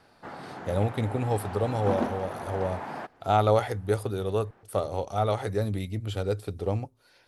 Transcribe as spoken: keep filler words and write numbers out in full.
يعني ممكن يكون هو في الدراما هو هو هو اعلى واحد بياخد ايرادات، فهو اعلى واحد يعني بيجيب مشاهدات في الدراما،